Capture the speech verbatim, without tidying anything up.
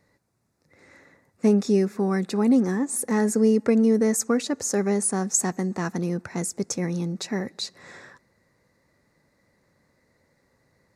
Thank you for joining us as we bring you this worship service of Seventh Avenue Presbyterian Church.